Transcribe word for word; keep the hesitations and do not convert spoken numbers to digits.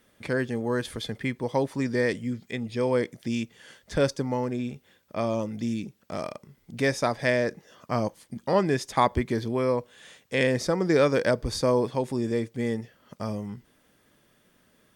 encouraging words for some people. Hopefully that you've enjoyed the testimony, um, the uh, guests I've had uh, on this topic as well. And some of the other episodes, hopefully they've been um,